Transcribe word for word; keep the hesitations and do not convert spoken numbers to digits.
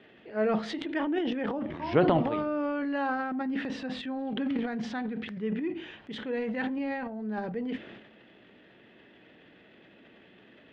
Alors, si tu permets, je vais reprendre Je t'en prie. euh, la manifestation deux mille vingt-cinq depuis le début, puisque l'année dernière, on a bénéficié